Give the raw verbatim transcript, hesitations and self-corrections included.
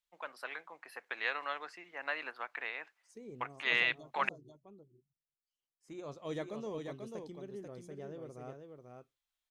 cuando salgan con que se pelearon o algo así, ya nadie les va a creer. Sí, porque no, o sea, con... ya cuando... Sí, o, o ya sí, cuando, o sea, ya cuando, cuando está Kimberly lo hace ya de verdad, ya de verdad